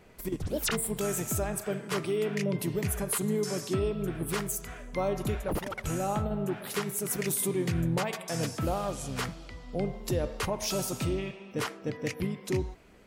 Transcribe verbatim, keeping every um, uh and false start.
Wie UFO drei sechs eins beim Übergeben und die Wins kannst du mir übergeben. Du gewinnst, weil die Gegner planen. Du klingst, als würdest du den Mic einen blasen. Und der Pop-Scheiß okay, der, der, der Beat, du